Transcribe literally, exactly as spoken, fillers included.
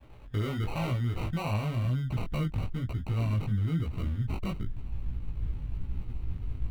The later time is small, despite the extensive loss in the later frame, stuffy.